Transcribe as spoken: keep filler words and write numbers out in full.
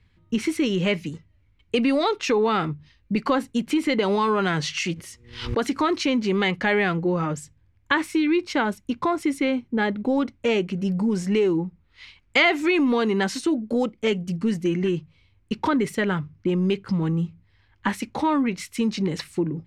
e see say e heavy. E be wan throw am because e think say dem wan run am street, but e can't change im mind, carry am go house. As he reach house, e can't see say na gold egg the goose lay o. Every morning na so so gold egg the goose dey lay. E can't dey sell am, dey make money. As e can't reach, stinginess follow.